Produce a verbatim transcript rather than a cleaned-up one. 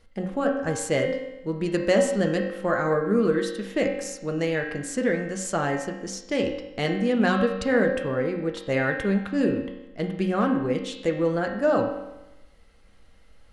And what, I said, will be the best limit for our rulers to fix when they are considering the size of the state and the amount of territory which they are to include, and beyond which they will not go?